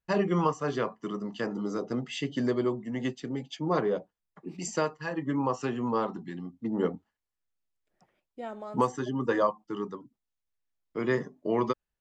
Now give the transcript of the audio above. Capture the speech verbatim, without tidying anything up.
Her gün masaj yaptırırdım kendime zaten. Bir şekilde böyle o günü geçirmek için var ya. Bir saat her gün masajım vardı benim. Bilmiyorum. Ya mantıklı. Masajımı da yaptırırdım. Öyle orada